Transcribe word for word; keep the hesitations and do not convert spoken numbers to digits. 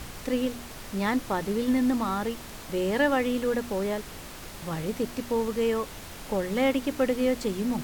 രാത്രിയിൽ ഞാൻ പതിവിൽ നിന്ന് മാറി വേറെ വഴിയിലൂടെ പോയാൽ വഴി തെറ്റിപ്പോവുകയോ കൊള്ളയടിക്കപ്പെടുകയോ ചെയ്യുമോ?